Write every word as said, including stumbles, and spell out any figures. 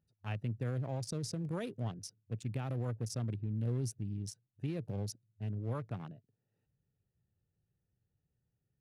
I think there are also some great ones, but you got to work with somebody who knows these vehicles and work on it.